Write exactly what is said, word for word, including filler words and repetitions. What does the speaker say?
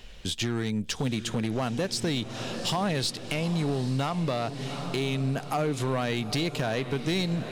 during twenty twenty-one. That's the highest annual number in over a decade, but then